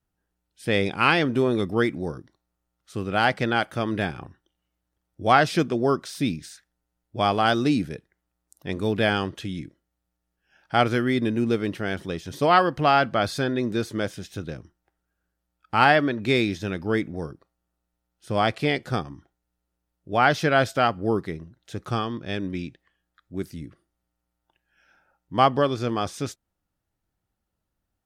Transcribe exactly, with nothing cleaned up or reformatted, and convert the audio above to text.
saying, I am doing a great work, so that I cannot come down. Why should the work cease while I leave it and go down to you? How does it read in the New Living Translation? So I replied by sending this message to them. I am engaged in a great work, so I can't come. Why should I stop working to come and meet with you? My brothers and my sisters,